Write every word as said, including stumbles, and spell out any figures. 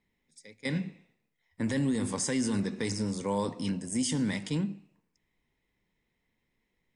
Second, and then we emphasize on the person's role in decision making.